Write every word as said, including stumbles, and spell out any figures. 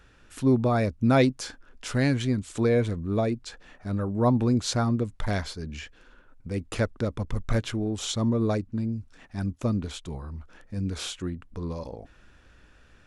flew by at night, transient flares of light and a rumbling sound of passage. They kept up a perpetual summer lightning and thunderstorm in the street below.